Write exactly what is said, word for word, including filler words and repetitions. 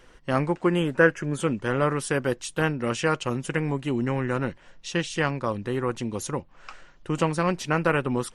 양국군이 이달 중순 벨라루스에 배치된 러시아 전술핵 무기 운용 훈련을 실시한 가운데 이루어진 것으로 두 정상은 지난달에도 모스크바